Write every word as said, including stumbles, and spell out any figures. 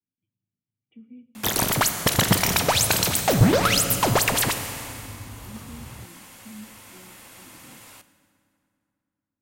To read